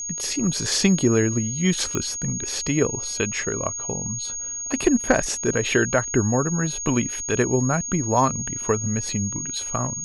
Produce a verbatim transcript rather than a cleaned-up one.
"It seems a singularly useless thing to steal," said Sherlock Holmes. "I confess that I share Doctor Mortimer's belief that it will not be long before the missing boot is found."